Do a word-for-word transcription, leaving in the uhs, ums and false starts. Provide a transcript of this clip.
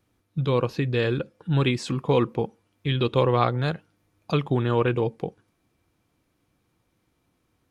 Dorothy Dell morì sul colpo, il dottor Wagner alcune ore dopo.